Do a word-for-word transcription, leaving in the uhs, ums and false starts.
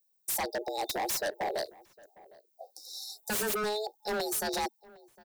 something I can sweat on it. This is not a message